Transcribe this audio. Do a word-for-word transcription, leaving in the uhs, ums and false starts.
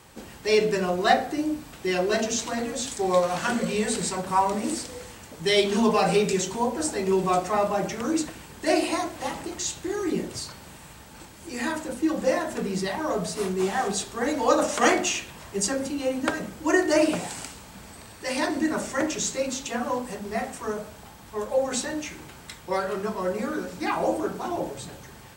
They had been electing their legislators for a hundred years in some colonies. They knew about habeas corpus. They knew about trial by juries. They had that experience. You have to feel bad for these Arabs in the Arab Spring or the French in seventeen eighty-nine. What did they have? They hadn't been a French Estates General had met for, for over a century. Or, or, or near, yeah, over, well over a century.